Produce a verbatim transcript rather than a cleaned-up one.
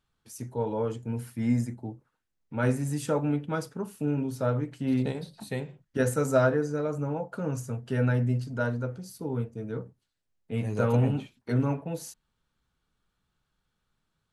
psicológico, no físico, mas existe algo muito mais profundo, sabe? Que, Sim, sim, que essas áreas elas não alcançam, que é na identidade da pessoa, entendeu? Então, exatamente. eu não consigo